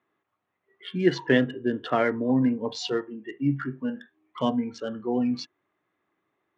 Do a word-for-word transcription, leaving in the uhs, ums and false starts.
He spent the entire morning observing the infrequent comings and goings.